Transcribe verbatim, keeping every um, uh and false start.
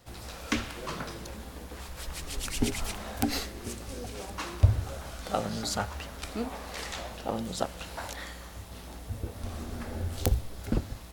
Tava no zap. Hum? Tava no zap.